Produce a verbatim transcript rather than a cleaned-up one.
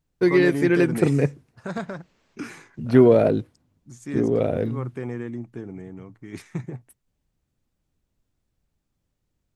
Lo con quiere el decir el internet. internet. Ah, Igual, sí, es que es igual. mejor tener el internet, ¿no? Que